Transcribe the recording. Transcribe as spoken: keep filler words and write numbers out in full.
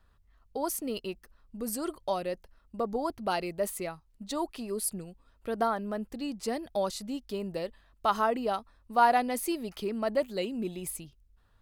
ਉਸ ਨੇ ਇੱਕ ਬਜ਼ੁਰਗ ਔਰਤ ਬਬੌਤ ਬਾਰੇ ਦੱਸਿਆ, ਜੋ ਕਿ ਉਸ ਨੂੰ ਪ੍ਰਧਾਨ ਮੰਤਰੀ ਜਨ ਔਸ਼ਧੀ ਕੇਂਦਰ ਪਹਾੜੀਆ, ਵਾਰਾਣਸੀ ਵਿਖੇ ਮਦਦ ਲਈ ਮਿਲੀ ਸੀ।